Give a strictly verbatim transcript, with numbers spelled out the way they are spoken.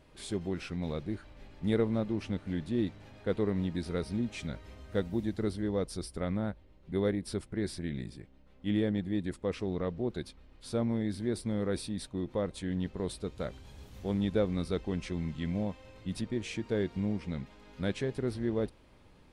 Все больше молодых, неравнодушных людей, которым не безразлично, как будет развиваться страна, говорится в пресс-релизе. Илья Медведев пошел работать в самую известную российскую партию не просто так. Он недавно закончил МГИМО и теперь считает нужным начать развивать